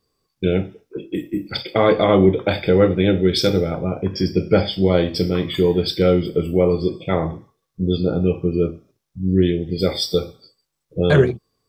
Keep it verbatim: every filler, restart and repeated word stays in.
You know, it, it, I, I would echo everything everybody said about that. It is the best way to make sure this goes as well as it can and doesn't end up as a real disaster. Um, Eric,